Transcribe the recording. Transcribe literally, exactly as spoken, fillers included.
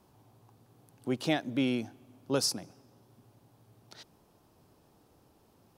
we can't be listening.